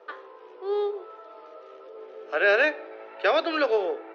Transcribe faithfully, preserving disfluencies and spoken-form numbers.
अरे अरे क्या हुआ तुम लोगों को?